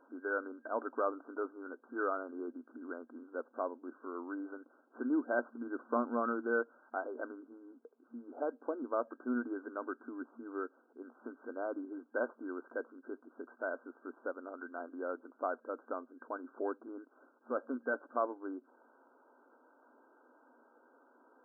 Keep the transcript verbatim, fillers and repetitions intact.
see there. I mean, Aldrick Robinson doesn't even appear on any A D P rankings. That's probably for a reason. Sanu has to be the front runner there. I, I mean, he he had plenty of opportunity as a number two receiver in Cincinnati. His best year was catching fifty-six passes for seven hundred ninety yards and five touchdowns in twenty fourteen. So I think that's probably